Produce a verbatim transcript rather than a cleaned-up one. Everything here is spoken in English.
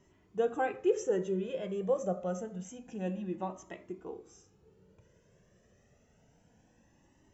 The corrective surgery enables the person to see clearly without spectacles.